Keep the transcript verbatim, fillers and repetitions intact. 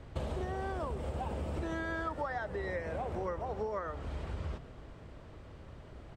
Não! Não, boiadeiro! Ao Volvo, ao Volvo!